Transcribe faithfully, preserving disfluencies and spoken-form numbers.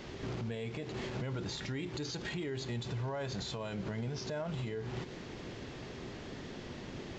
make it, remember the street disappears into the horizon, so I'm bringing this down here.